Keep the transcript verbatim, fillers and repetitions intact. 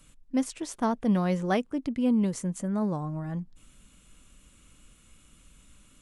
Mistress thought the noise likely to be a nuisance in the long run.